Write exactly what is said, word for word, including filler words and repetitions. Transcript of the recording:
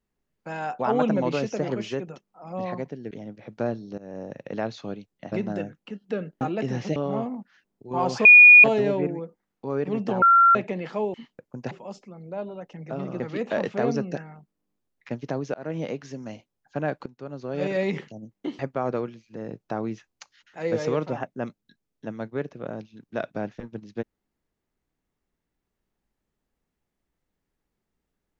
وعامة فاول ما موضوع الشتاء السحر بيخش بالذات كده من اه. الحاجات اللي يعني بيحبها ال- العيال الصغيرين، يعني جدا أنا جدا علقت إذا الحته سحر اه. وحد وعصايه وهو بيرمي وهو بيرمي وفولدمورت التعويذة. كان يخوف كنت اصلا. لا لا لا كان جميل اه جدا، كان في بقيت آه، التعويذة حرفيا. بتاع كان في تعويذة أرانيا إكزيما. فأنا كنت وأنا اي صغير اي يعني بحب أقعد أقول التعويذة. ايوه بس ايوه برضه ح- فاهم. لما لما كبرت بقى ال- لا بقى الفيلم بالنسبة